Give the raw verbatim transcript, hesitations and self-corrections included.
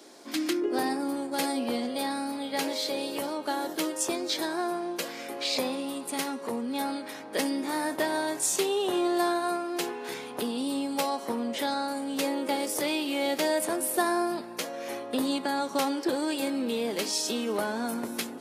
弯弯月亮让谁又高度牵肠，谁家姑娘等他的情郎，一抹红妆掩盖岁月的沧桑，一把黄土湮灭了希望。